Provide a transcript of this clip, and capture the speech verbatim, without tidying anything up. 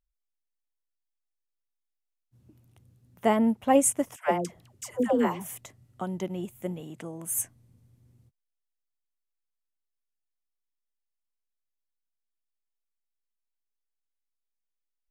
Then place the thread to the left underneath the needles.